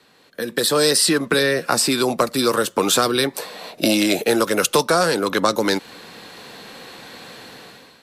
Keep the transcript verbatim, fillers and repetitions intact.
El P S O E siempre ha sido un partido responsable y en lo que nos toca, en lo que va a comenzar.